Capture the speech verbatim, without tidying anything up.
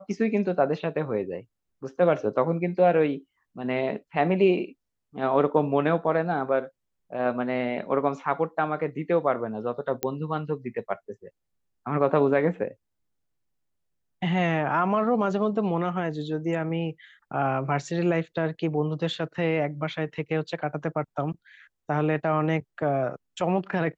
কিছুই কিন্তু তাদের সাথে হয়ে যায়। বুঝতে পারছো? তখন কিন্তু আর ওই মানে ফ্যামিলি ওরকম মনেও পড়ে না, আবার আহ, মানে ওরকম সাপোর্টটা আমাকে দিতেও পারবে না যতটা বন্ধু বান্ধব দিতে পারতেছে। আমার কথা বোঝা গেছে? হ্যাঁ, আমারও মাঝে মধ্যে মনে হয় যে যদি আমি আহ ভার্সিটি লাইফটা আর কি বন্ধুদের সাথে এক বাসায় থেকে হচ্ছে কাটাতে পারতাম, তাহলে এটা অনেক আহ, চমৎকার